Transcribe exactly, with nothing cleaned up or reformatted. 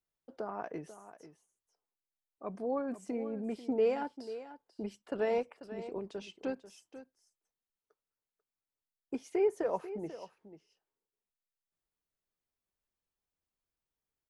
da ist. Obwohl, Obwohl sie mich sie nährt, mich, nährt, mich trägt, mich, trägt, mich unterstützt. Mich unterstützt. Ich sehe sie, ich oft, sehe nicht. sie oft nicht.